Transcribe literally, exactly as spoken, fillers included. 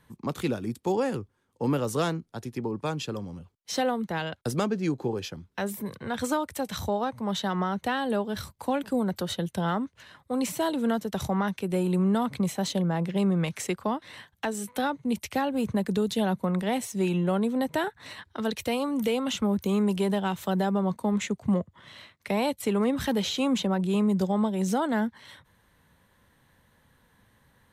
מתחילה להתפורר. עומר עזרן, את איתי באולפן, שלום עומר. שלום טל. אז מה בדיוק קורה שם? אז נחזור קצת אחורה, כמו שאמרת, לאורך כל כהונתו של טראמפ, הוא ניסה לבנות את החומה כדי למנוע כניסה של מהגרים ממקסיקו, אז טראמפ נתקל בהתנגדות של הקונגרס והיא לא נבנתה, אבל קטעים די משמעותיים מגדר ההפרדה במקום שוקמו. כעת, צילומים חדשים שמגיעים מדרום אריזונה,